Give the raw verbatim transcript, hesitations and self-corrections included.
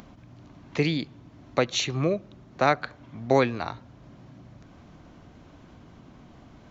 три. Почему так больно?